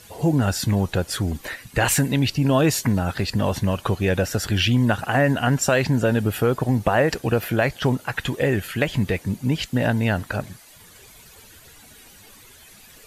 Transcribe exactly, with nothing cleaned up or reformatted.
Hungersnot dazu. Das sind nämlich die neuesten Nachrichten aus Nordkorea, dass das Regime nach allen Anzeichen seine Bevölkerung bald oder vielleicht schon aktuell flächendeckend nicht mehr ernähren kann.